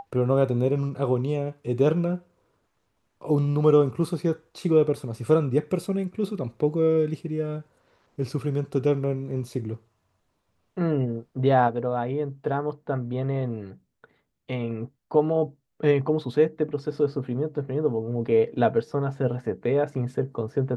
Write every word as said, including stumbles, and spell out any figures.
pero no voy a tener en agonía eterna a un número, incluso si es chico de personas. Si fueran diez personas incluso, tampoco elegiría el sufrimiento eterno en, en ciclo. Mm, ya, pero ahí entramos también en, en cómo, eh, cómo sucede este proceso de sufrimiento infinito, porque como que la persona se resetea sin ser consciente